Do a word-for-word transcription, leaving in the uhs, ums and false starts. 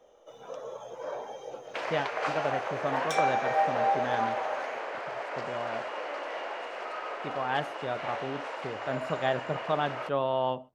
Sì, anche perché ci sono proprio dei personaggi meme, proprio tipo Eschia tra tutti. Penso che è il personaggio